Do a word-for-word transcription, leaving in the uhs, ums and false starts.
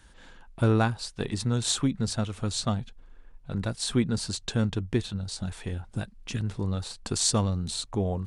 Alas, there is no sweetness out of her sight, and that sweetness has turned to bitterness, I fear, that gentleness to sullen scorn.